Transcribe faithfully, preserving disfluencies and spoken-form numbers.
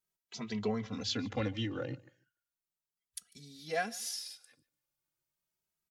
something going from a certain point of view, right? Yes.